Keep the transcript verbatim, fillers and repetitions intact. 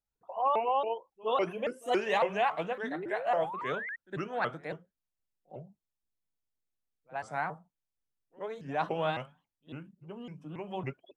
Ủa, như Messi vậy? Ông nhớ, ông nhớ cái cảnh cái kiểu đứng ngoài tôi kéo. Ủa? Là sao? Có cái gì đâu mà. Giống như tôi vô địch.